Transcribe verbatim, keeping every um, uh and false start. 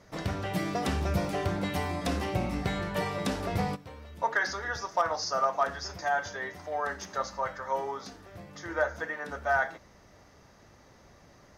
Okay, so here's the final setup. I just attached a four inch dust collector hose to that fitting in the back.